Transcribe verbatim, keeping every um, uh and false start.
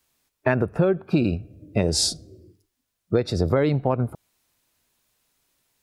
And the third key is, which is a very important